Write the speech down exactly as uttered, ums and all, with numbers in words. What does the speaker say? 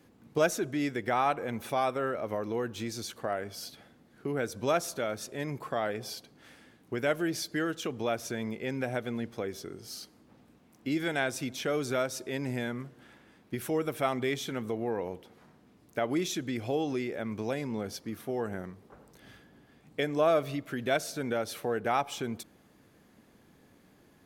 Blessed be the God and Father of our Lord Jesus Christ, who has blessed us in Christ with every spiritual blessing in the heavenly places, even as he chose us in him before the foundation of the world, that we should be holy and blameless before him. In love, he predestined us for adoption